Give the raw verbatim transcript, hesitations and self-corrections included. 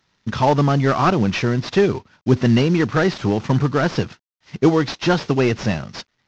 Call them on your auto insurance, too, with the Name Your Price tool from Progressive. It works just the way it sounds.